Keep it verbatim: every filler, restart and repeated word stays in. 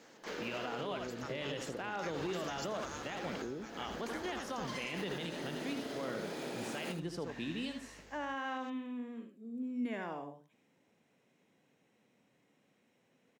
Violador, El Estado Violador. That one. Uh, wasn't that song banned in many countries for inciting disobedience? Um, no.